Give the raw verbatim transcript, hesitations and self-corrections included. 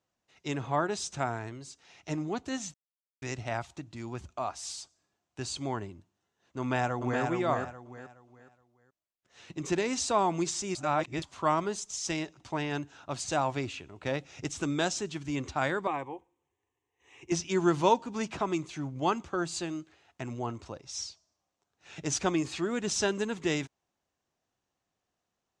in hardest times. And what does David have to do with us this morning, no matter where no matter we are? Where, where, where, In today's psalm, we see God's promised plan of salvation, okay? It's the message of the entire Bible, is irrevocably coming through one person and one place. It's coming through a descendant of David,